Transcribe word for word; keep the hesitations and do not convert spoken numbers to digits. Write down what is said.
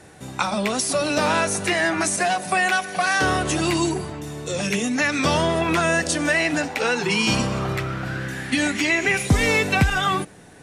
I was so lost in myself when I found you, but in that moment you made me believe. You give me freedom.